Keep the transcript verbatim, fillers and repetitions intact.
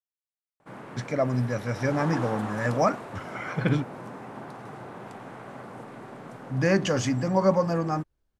Es que la monetización a mí como me da igual. De hecho, si tengo que poner una